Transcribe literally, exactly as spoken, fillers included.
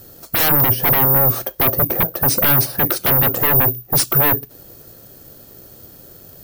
Again the shadow moved, but he kept his eyes fixed on the table, his grip